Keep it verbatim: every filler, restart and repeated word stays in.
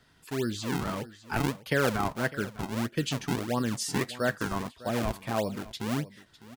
four zero. I don't care about record, but when you're pitching to a one and six record on a playoff caliber team,